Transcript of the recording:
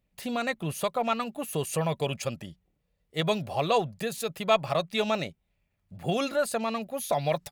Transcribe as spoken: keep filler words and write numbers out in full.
ପ୍ରାର୍ଥୀମାନେ କୃଷକମାନଙ୍କୁ ଶୋଷଣ କରୁଛନ୍ତି ଏବଂ ଭଲ ଉଦ୍ଦେଶ୍ୟ ଥିବା ଭାରତୀୟମାନେ ଭୁଲ୍‌ରେ ସେମାନଙ୍କୁ ସମର୍ଥନ